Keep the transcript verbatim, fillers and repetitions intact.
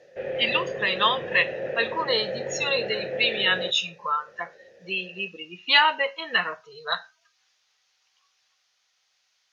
Illustra inoltre alcune edizioni dei primi anni cinquanta di libri di fiabe e narrativa.